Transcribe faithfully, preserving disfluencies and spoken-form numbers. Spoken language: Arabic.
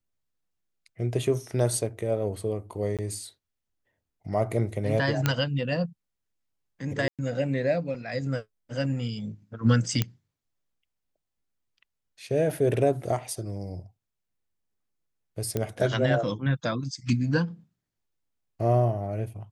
انت شوف نفسك كده لو صوتك كويس ومعاك انت امكانيات عايز يعني. نغني راب؟ انت عايز نغني راب ولا عايز نغني رومانسي؟ شايف الراب احسن و... بس محتاج نغني لك بقى. الاغنيه بتاع ويجز الجديده. اه عارفها.